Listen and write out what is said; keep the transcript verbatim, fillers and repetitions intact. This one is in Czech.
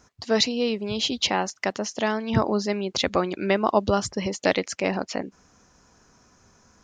Tvoří jej vnější část katastrálního území Třeboň mimo oblast historického centra.